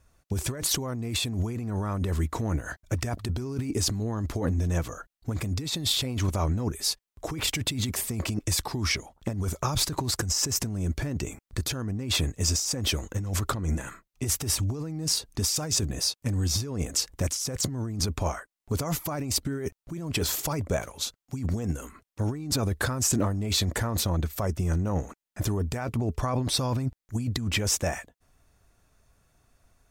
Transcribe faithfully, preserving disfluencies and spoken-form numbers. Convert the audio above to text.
With threats to our nation waiting around every corner, adaptability is more important than ever. When conditions change without notice, quick strategic thinking is crucial. And with obstacles consistently impending, determination is essential in overcoming them. It's this willingness, decisiveness, and resilience that sets Marines apart. With our fighting spirit, we don't just fight battles, we win them. Marines are the constant our nation counts on to fight the unknown. And through adaptable problem solving, we do just that.